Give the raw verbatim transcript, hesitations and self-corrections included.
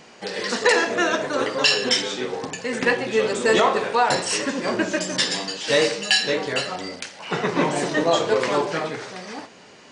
He's getting in the sensitive parts. Take, take care.